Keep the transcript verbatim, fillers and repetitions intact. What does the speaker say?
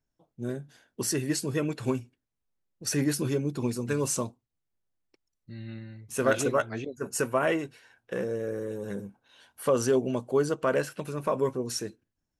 né? O serviço no Rio é muito ruim. O serviço no Rio é muito ruim, você não tem noção. Hum, Você vai, você imagino, vai, imagino. você vai é, fazer alguma coisa, parece que estão fazendo um favor para você.